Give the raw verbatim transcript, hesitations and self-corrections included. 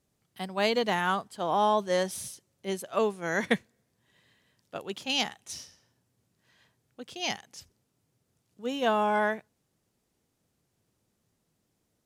and wait it out till all this is over. But we can't. We can't. We are